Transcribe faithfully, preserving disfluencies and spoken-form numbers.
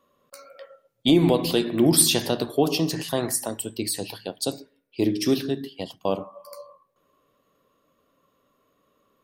Ийм бодлогыг нүүрс шатаадаг хуучин цахилгаан станцуудыг солих явцад хэрэгжүүлэхэд хялбар.